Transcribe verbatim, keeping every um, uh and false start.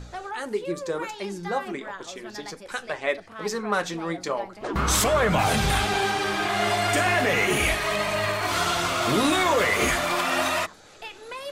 And it gives Dermot a lovely opportunity to pat the head of his imaginary dog. Simon! Danny! Louis!